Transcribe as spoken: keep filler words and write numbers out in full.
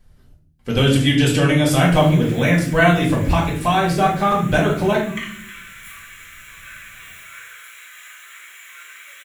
For those of you just joining us, I'm talking with Lance Bradley from Pocket Fives dot com. Better collect